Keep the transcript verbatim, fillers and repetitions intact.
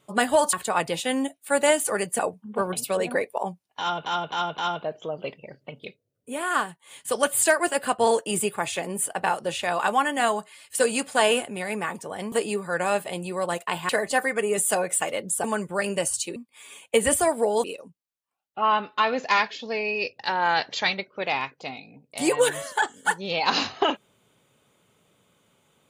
my whole have to audition for this or did so. We're Thank just really you. grateful. Oh, oh, oh, oh, that's lovely to hear. Thank you. Yeah. So let's start with a couple easy questions about the show. I want to know, so you play Mary Magdalene that you heard of and you were like, I have church. Everybody is so excited. Someone bring this to you. Is this a role for you? Um, I was actually uh, trying to quit acting. And, you were? Yeah.